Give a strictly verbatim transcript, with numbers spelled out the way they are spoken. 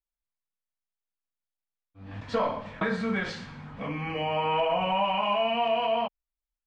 So let's do this.